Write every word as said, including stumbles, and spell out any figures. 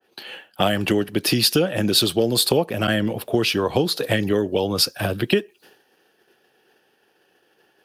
I am George Batista, and this is Wellness Talk, and I am, of course, your host and your wellness advocate.